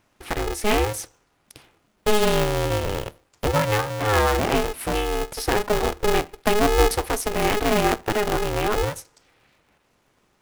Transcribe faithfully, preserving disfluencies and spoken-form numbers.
francés. Y, y bueno, nada, de ahí fui, tú sabes, como me, tengo mucha facilidad en realidad para los idiomas.